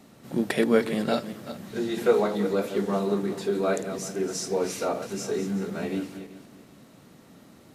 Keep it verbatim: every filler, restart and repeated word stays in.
we'll keep working at that. Do you feel like you've left your run a little bit too late? It's a bit of a slow start to the season that maybe